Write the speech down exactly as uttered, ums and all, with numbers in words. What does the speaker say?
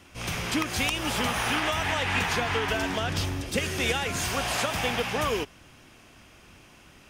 Two teams who do not like each other that much take the ice with something to prove.